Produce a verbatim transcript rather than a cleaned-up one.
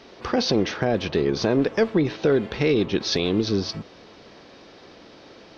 Pressing tragedies, and every third page, it seems, is